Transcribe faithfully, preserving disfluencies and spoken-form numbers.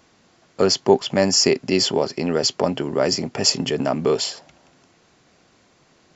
A spokesman said this was in response to rising passenger numbers